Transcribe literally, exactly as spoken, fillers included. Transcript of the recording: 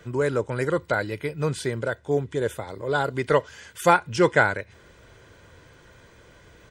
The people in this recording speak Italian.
Un duello con le Grottaglie che non sembra compiere fallo. L'arbitro fa giocare.